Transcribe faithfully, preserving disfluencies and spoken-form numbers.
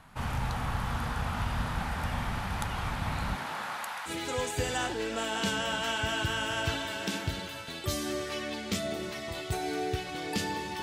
Del alma.